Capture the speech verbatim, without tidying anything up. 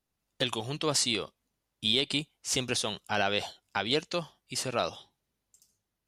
El conjunto vacío y "X" siempre son a la vez abiertos y cerrados.